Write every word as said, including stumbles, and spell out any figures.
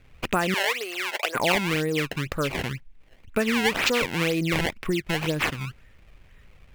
by no means an ordinary-looking person, but he was certainly not prepossessing.